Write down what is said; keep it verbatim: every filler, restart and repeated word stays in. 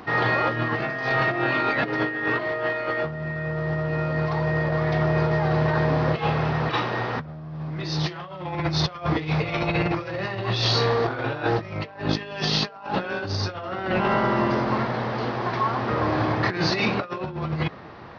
Miss Jones taught me English, but I think I just shot her son, 'cause he owed me.